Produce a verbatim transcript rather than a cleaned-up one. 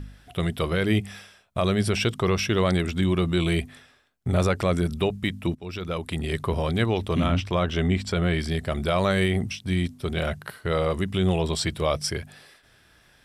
kto mi to verí, ale my sme všetko rozširovanie vždy urobili na základe dopytu, požiadavky niekoho. Nebol to mm. náš tlak, že my chceme ísť niekam ďalej, vždy to nejak vyplynulo zo situácie.